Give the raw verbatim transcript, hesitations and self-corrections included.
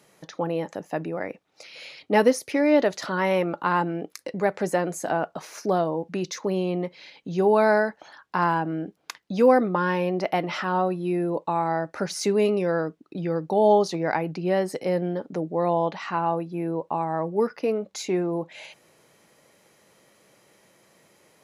the twentieth of February. Now, this period of time um, represents a, a flow between your um, your mind and how you are pursuing your your goals or your ideas in the world, how you are working to